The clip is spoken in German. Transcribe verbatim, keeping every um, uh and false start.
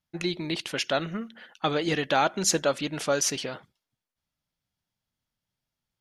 Anliegen nicht verstanden, aber Ihre Daten sind auf jeden Fall sicher.